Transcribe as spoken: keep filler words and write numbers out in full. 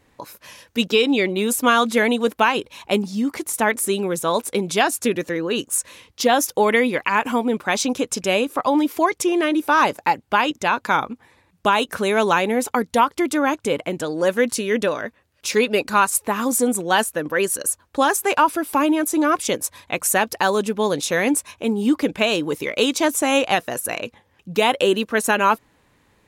Begin your new smile journey with Byte, and you could start seeing results in just two to three weeks. Just order your at-home impression kit today for only fourteen ninety-five at byte dot com. Byte clear aligners are doctor-directed and delivered to your door. Treatment costs thousands less than braces. Plus, they offer financing options, accept eligible insurance, and you can pay with your H S A F S A. Get eighty percent off